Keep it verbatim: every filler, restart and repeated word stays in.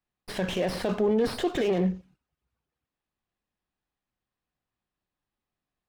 Verkehrsverbundes Tuttlingen.